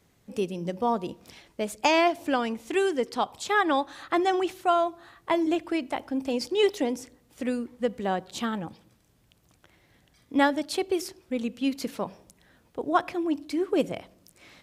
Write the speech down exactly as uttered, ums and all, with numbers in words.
did in the body. There's air flowing through the top channel, and then we throw a liquid that contains nutrients through the blood channel. Now, the chip is really beautiful, but what can we do with it?